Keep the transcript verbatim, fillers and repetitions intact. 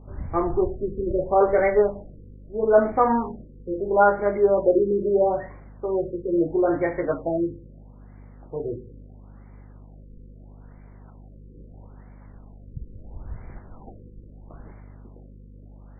हम कुछ किसी को सॉल्व करेंगे। ये लमसम छोटी क्लास में भी है, बड़ी में भी है, तो इसके अनुकूलन कैसे करते हैं तो देखिए।